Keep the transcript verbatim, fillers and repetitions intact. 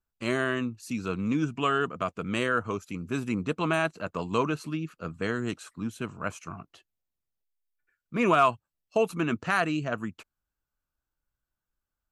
Aaron sees a news blurb about the mayor hosting visiting diplomats at the Lotus Leaf, a very exclusive restaurant. Meanwhile, Holtzman and Patty have returned